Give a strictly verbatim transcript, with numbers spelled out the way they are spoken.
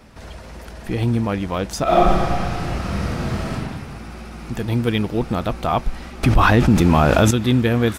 Wir hängen hier mal die Walze ab. Und dann hängen wir den roten Adapter ab. Wir behalten den mal. Also den werden wir jetzt